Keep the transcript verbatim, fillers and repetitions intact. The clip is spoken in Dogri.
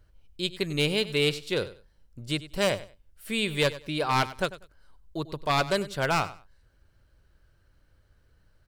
इक नेहे देश च जित्थै फी व्यक्ति आर्थिक उत्पादन छड़ा